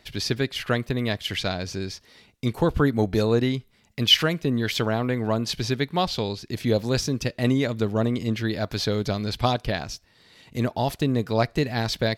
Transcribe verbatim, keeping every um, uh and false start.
specific strengthening exercises, incorporate mobility, and strengthen your surrounding run-specific muscles if you have listened to any of the running injury episodes on this podcast. An often neglected aspect